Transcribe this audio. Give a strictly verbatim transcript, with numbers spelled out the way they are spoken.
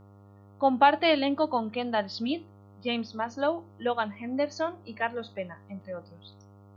Comparte elenco con Kendall Smith, James Maslow, Logan Henderson y Carlos Pena, entre otros.